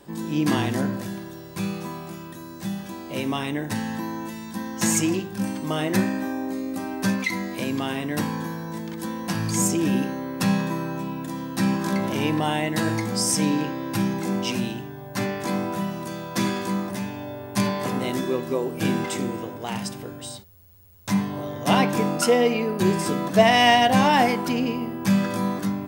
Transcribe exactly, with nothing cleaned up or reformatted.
E minor, A minor, C minor, A minor, C, A minor, C, G, and then we'll go into the last verse. Well, I could tell you it's a bad idea